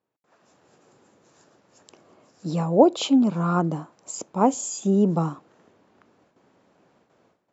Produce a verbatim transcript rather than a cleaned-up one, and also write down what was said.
я очень рада спасибо